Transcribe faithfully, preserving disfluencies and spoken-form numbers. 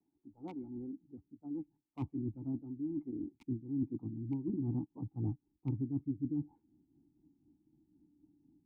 hospitalario, a nivel de hospitales, facilitará también que simplemente con el móvil, no hará falta la tarjeta física,